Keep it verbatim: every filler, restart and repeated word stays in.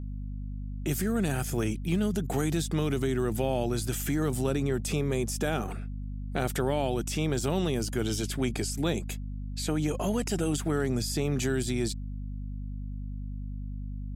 If you're an athlete, you know the greatest motivator of all is the fear of letting your teammates down. After all, a team is only as good as its weakest link, so you owe it to those wearing the same jersey as